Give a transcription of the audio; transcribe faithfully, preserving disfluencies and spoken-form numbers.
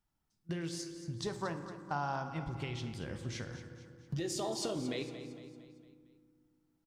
there's different uh, implications there for sure. This also makes